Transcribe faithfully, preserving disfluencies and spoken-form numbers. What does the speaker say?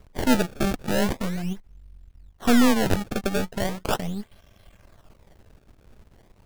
to the point where a woman, hungover because of her bad things,